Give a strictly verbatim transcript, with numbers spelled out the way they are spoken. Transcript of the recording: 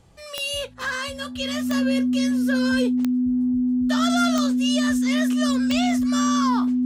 Mi... Ay, ¿no quieres saber quién soy? ¡Todos los días es lo mismo!